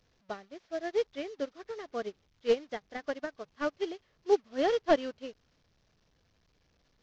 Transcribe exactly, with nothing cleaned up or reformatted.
ବାଲେଶ୍ୱରରେ ଟ୍ରେନ୍ ଦୁର୍ଘଟଣା ପରେ ଟ୍ରେନ୍ ଯାତ୍ରା କରିବା କଥା ଉଠିଲେ ମୁଁ ଭୟରେ ଥରି ଉଠେ।